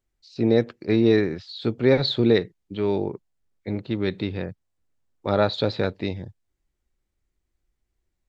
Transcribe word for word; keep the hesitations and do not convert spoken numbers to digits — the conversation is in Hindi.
सिनेत ये सुप्रिया सुले जो इनकी बेटी है, महाराष्ट्र से आती हैं।